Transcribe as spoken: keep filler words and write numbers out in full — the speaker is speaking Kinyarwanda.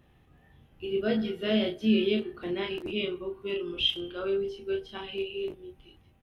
Iribagiza yagiye yegukana ibihembo kubera umushinga we w'ikigo cya Hehe Ltd.